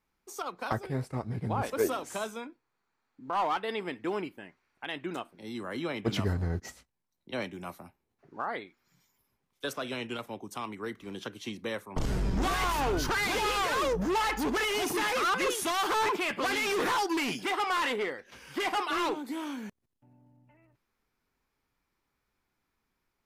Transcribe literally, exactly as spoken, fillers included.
What's up, cousin? I can't stop making what? mistakes. What's up, cousin? Bro, I didn't even do anything. I didn't do nothing. Yeah, you right. You ain't do what nothing. What you got next? You ain't do nothing. Right. Just like you ain't do nothing when Uncle Tommy raped you in the Chuck E. Cheese bathroom. Whoa! Whoa! What? What did he say? Tommy? You saw him? I can't believe Why didn't you help me? Get him out of here. Get him out. Oh, my God.